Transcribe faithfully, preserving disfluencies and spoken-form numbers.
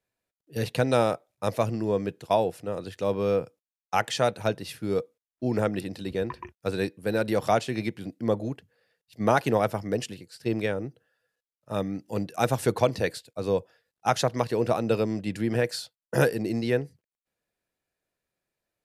Ja, ich kann da einfach nur mit drauf, ne? Also ich glaube, Akshat halte ich für unheimlich intelligent. Also der, wenn er dir auch Ratschläge gibt, die sind immer gut. Ich mag ihn auch einfach menschlich extrem gern. Ähm, und einfach für Kontext. Also Akshat macht ja unter anderem die Dreamhacks in Indien.